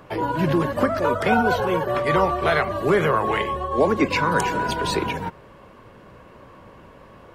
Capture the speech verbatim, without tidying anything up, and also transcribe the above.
You do it quickly, painlessly. You don't let them wither away. What would you charge for this procedure?